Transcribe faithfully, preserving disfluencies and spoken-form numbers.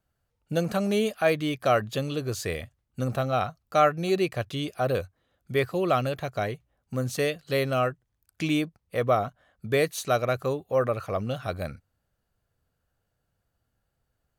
नोंथांनि आई.डी. कार्डजों लोगोसे नोंथाङा कार्डनि रैखाथि आरो बेखौ लानो थाखाय मोनसे लैनार्ड, क्लिप एबा बेडज लाग्राखौ अर्डार खालामनो हागोन।